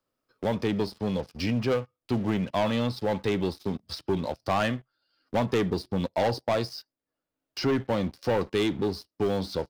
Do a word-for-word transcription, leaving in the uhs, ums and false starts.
one tablespoon of ginger, two green onions, one tablespoon of thyme, one tablespoon allspice, three point four tablespoons of